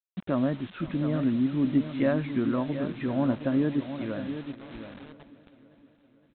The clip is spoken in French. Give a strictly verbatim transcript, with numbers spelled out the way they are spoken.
permet de soutenir le niveau d'étiage de l'orbe durant la période estivale.